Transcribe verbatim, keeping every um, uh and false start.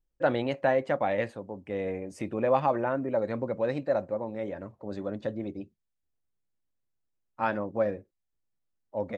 también está hecha para eso, porque si tú le vas hablando y la cuestión, porque puedes interactuar con ella, ¿no? Como si fuera un ChatGPT. Ah, no puede. Ok.